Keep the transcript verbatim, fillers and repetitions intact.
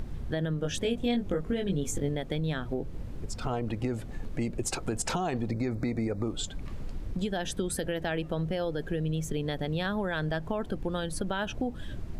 dhe në mbështetjen për kryeministrin Netanyahu. It's time to give it's it's time to give Bibi a boost. Gjithashtu sekretari Pompeo dhe kryeministri Netanyahu ranë dakord të punojnë së bashku